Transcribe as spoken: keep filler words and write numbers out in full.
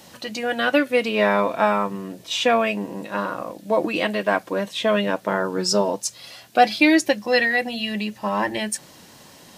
To do another video um, showing uh, what we ended up with, showing up our results. But here's the glitter in the Unipot, and it's